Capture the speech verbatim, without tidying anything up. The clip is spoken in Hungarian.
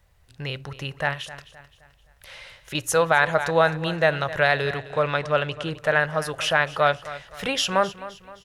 Népbutítást. Fico várhatóan minden napra előrukkol majd valami képtelen hazugsággal. Friss mond...